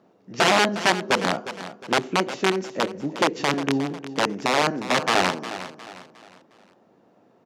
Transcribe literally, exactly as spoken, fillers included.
Jalan Sampurna, Reflections at Bukit Chandu, dan Jalan Batalang.